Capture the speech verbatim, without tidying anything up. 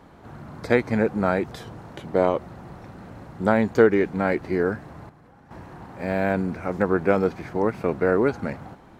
taken at night. It's about nine thirty at night here, and I've never done this before, so bear with me.